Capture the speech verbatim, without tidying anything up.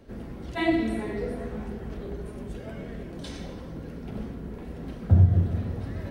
Thank you, scientists.